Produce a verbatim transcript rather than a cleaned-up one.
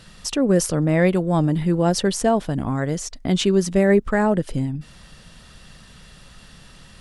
Mister Whistler married a woman who was herself an artist, and she was very proud of him.